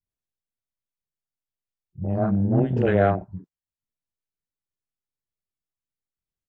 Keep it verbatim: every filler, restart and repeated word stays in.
É muito legal.